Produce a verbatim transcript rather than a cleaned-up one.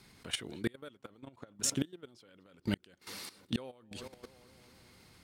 person. Det är väldigt, även om de själv beskriver den så är det väldigt mycket jag